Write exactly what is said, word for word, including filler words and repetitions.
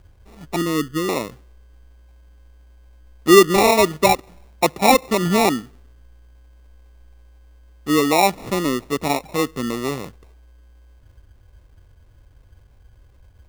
on their joy. We acknowledge that apart from him, we are lost sinners without hope in the world.